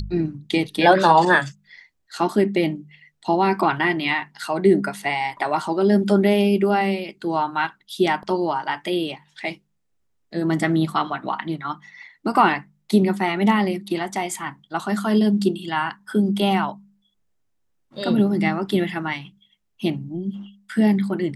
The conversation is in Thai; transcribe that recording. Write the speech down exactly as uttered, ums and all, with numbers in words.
อืมเกตเกแล้วน้ตเขาองอ่ะเขาเคยเป็นเพราะว่าก่อนหน้าเนี้ยเขาดื่มกาแฟแต่ว่าเขาก็เริ่มต้นได้ด้วยตัวมัคคิอาโต้อะลาเต้อะใครเออมันจะมีความหวานหวานอยู่เนาะเมื่อก่อนอะกินกาแฟไม่ได้เลยกินแล้วใจสั่นแล้วค่อยๆเริ่มกินทีละครึ่งแก้วก็ไม่รู้เหมือนกันว่ากินไปทำไมเห็นเพื่อนคนอื่น